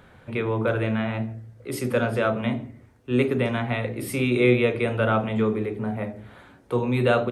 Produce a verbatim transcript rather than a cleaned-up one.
कि वो कर देना है। इसी तरह से आपने लिख देना है, इसी एरिया के अंदर आपने जो भी लिखना है। तो उम्मीद है आपको